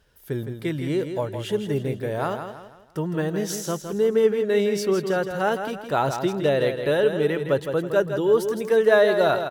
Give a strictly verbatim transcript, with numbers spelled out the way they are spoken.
Film के लिए audition देने गया तो मैंने सपने में भी नहीं सोचा था कि कास्टिंग डायरेक्टर मेरे बचपन का दोस्त निकल जाएगा।